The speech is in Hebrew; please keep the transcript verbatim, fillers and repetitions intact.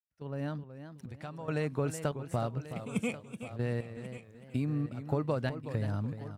טור לים, וכמה עולה גולדסטאר בפאב, ואם הכל בעדיין קיים,